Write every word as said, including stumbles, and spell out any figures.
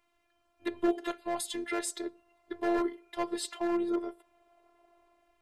The book that most interested the boy told the stories of a